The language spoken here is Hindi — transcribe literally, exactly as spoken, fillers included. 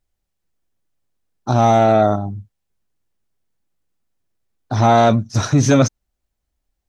हाँ हाँ। इसमें